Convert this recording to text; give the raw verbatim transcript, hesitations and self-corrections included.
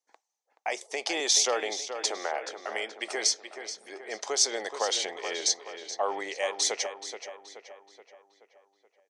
I think it is starting to matter. I mean, because implicit in the question is, are we at such a